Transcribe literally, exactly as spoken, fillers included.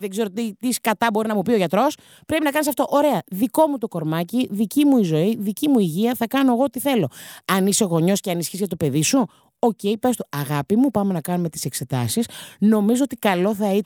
δεν ξέρω τι, τι σκατά μπορεί να μου πει ο γιατρός. Πρέπει να κάνεις αυτό. Ωραία, δικό μου το κορμάκι, δική μου η ζωή, δική μου υγεία, θα κάνω εγώ ό,τι θέλω. Αν είσαι γονιός και ανησυχείς για το παιδί σου, οκ, okay, πες του, αγάπη μου, πάμε να κάνουμε τις εξετάσεις. Νομίζω ότι καλό θα ήταν